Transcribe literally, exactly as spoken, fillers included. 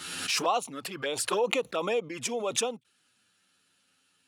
શ્વાસ નથી બેસતો કે તમે બીજું વચન